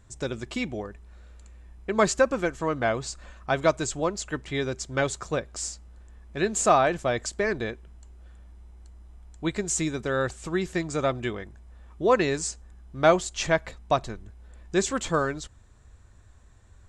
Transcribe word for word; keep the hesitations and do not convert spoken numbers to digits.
instead of the keyboard. In my step event for my mouse, I've got this one script here that's mouse clicks. And inside, if I expand it, we can see that there are three things that I'm doing. One is mouse check button. This returns